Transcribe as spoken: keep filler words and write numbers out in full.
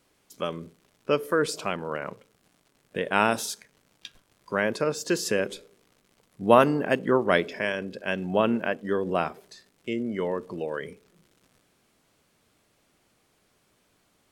them the first time around. They ask, "Grant us to sit, one at your right hand and one at your left, in your glory."